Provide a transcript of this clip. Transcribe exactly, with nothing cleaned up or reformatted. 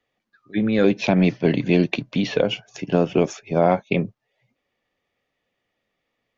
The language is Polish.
którymi ojcami byli wielki pisarz, filozof Joachim